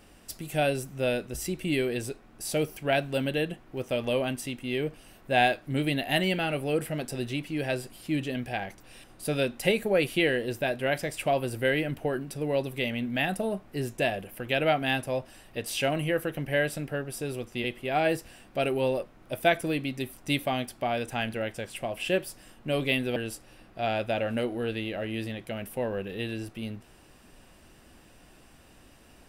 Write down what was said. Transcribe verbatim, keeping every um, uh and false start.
It's because the, the C P U is so thread limited with a low-end C P U that moving any amount of load from it to the G P U has huge impact. So the takeaway here is that DirectX twelve is very important to the world of gaming. Mantle is dead. Forget about Mantle. It's shown here for comparison purposes with the A P Is, but it will effectively be de defunct by the time DirectX twelve ships. No game developers uh, that are noteworthy are using it going forward. It is being